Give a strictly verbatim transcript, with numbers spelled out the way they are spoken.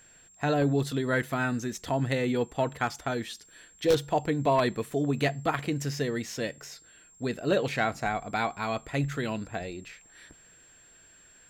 Hello Waterloo Road fans, it's Tom here, your podcast host, just popping by before we get back into Series six with a little shout out about our Patreon page.